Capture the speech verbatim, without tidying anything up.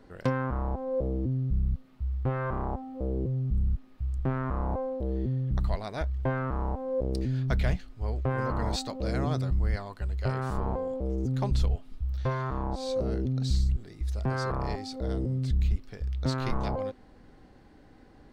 Great. I quite like that. Okay, well, we're not going to stop there either. We are going to go for the contour. So let's leave that as it is and keep it. Let's keep that one.